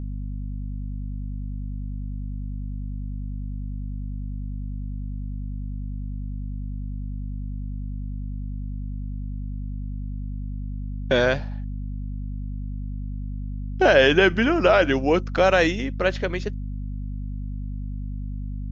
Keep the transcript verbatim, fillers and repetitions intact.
É. É, ele é bilionário. O outro cara aí praticamente